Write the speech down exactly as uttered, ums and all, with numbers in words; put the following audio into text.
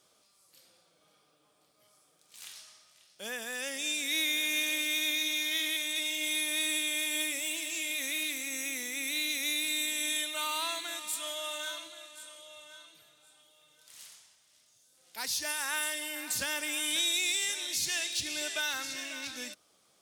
قشنگترین شکل بند